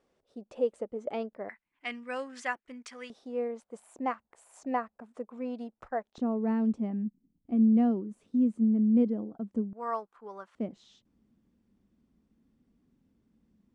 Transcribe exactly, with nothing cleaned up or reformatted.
He takes up his anchor and rows up until he hears the smack-smack of the greedy perch all round him, and knows he is in the middle of the whirlpool of fish.